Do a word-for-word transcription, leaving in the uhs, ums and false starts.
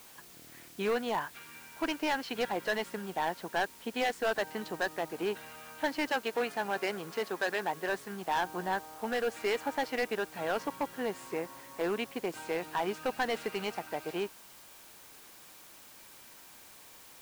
이오니아, 코린트 양식이 발전했습니다. 조각, 피디아스와 같은 조각가들이 현실적이고 이상화된 인체 조각을 만들었습니다. 문학, 호메로스의 서사시를 비롯하여 소포클레스, 에우리피데스, 아리스토파네스 등의 작가들이